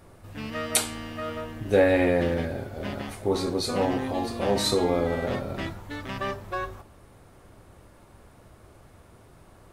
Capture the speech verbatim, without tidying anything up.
Then, uh, of course, it was also uh,